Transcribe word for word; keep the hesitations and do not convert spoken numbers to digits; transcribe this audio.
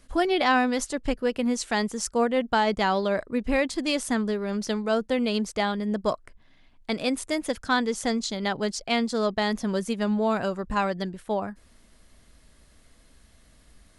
Pointed hour, Mister Pickwick and his friends, escorted by a Dowler, repaired to the assembly rooms and wrote their names down in the book. An instance of condescension at which Angelo Bantam was even more overpowered than before.